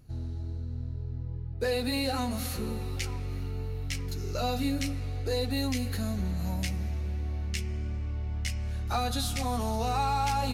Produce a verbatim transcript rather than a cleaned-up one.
Baby, I'm a fool to love you. Baby, we come home. I just wanna why